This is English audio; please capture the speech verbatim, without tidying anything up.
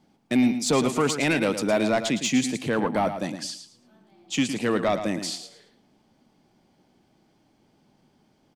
And so the first antidote to that is actually choose to care what God thinks. Choose to care what God thinks.